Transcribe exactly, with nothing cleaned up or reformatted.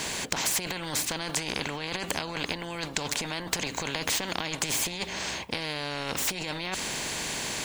التحصيل المستندي الوارد أو ال Inward Documentary Collection I D C في جميع